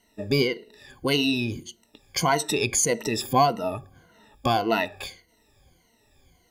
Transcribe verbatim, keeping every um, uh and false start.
bit where he tries to accept his father, but like